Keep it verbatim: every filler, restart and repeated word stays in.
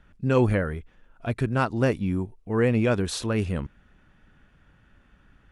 No, Harry, I could not let you or any other slay him.